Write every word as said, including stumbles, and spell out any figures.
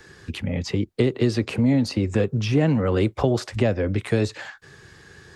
community. It is a community that generally pulls together because